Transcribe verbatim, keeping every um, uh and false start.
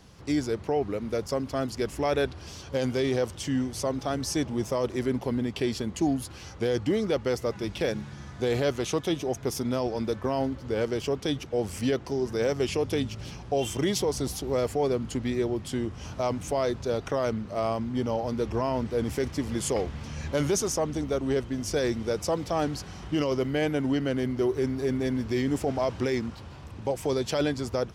is a problem that sometimes get flooded and they have to sometimes sit without even communication tools. They're doing the best that they can. They have a shortage of personnel on the ground. They have a shortage of vehicles. They have a shortage of resources to, uh, for them to be able to um, fight uh, crime, um, you know, on the ground, and effectively so. And this is something that we have been saying, that sometimes, you know, the men and women in the in, in, in the uniform are blamed, but for the challenges that